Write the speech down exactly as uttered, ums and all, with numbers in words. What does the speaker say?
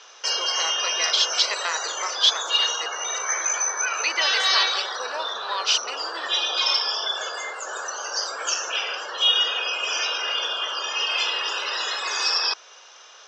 دخترهایش چقدر وحشت کرده بود. می‌دانستند این کلاه مارشملو نبود.